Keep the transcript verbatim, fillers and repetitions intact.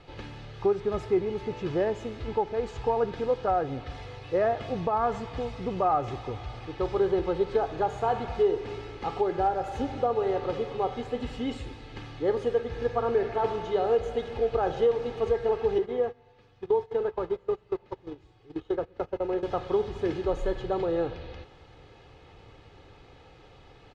coisas que nós queríamos que tivessem em qualquer escola de pilotagem. É o básico do básico. Então, por exemplo, a gente já, já sabe que acordar às cinco da manhã para vir para uma pista é difícil. E aí você ainda tem que preparar mercado um dia antes, tem que comprar gelo, tem que fazer aquela correria. O piloto que anda com a gente não se preocupa com isso. Ele chega aqui, o café da manhã já está pronto e servido às sete da manhã.